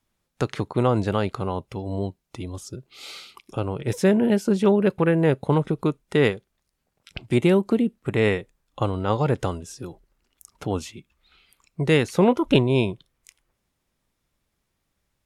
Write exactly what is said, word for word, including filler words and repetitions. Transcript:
た曲なんじゃないかなと思っています。あの エスエヌエス 上でこれね、この曲ってビデオクリップであの流れたんですよ、当時。で、その時に